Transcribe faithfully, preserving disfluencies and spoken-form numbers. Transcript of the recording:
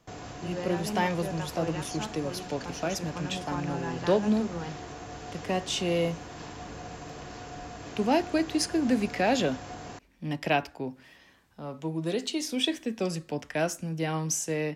Ви предоставим възможността да го слушате в Spotify. Смятам, че това е много удобно. Така че това е, което исках да ви кажа. Накратко. Благодаря, че изслушахте този подкаст. Надявам се